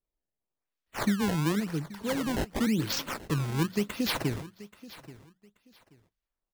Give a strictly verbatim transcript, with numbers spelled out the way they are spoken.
He was one of the greatest hitters in Olympic history.